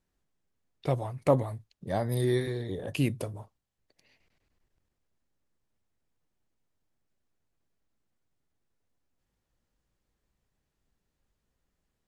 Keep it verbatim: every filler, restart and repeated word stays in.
طبعا طبعا يعني، اكيد طبعا.